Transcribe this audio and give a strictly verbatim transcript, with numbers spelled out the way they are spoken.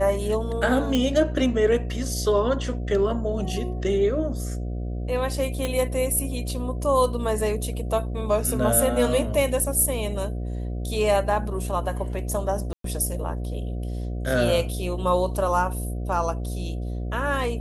Aí eu não. Amiga, primeiro episódio, pelo amor de Deus. Eu achei que ele ia ter esse ritmo todo, mas aí o TikTok me mostra uma cena e eu não Não. entendo essa cena. Que é a da bruxa, lá da competição das bruxas, sei lá quem. Que é Ah, que uma outra lá fala que. Ai,